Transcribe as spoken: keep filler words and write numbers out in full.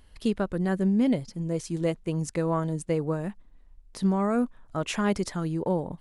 keep up another minute unless you let things go on as they were. Tomorrow, I'll try to tell you all.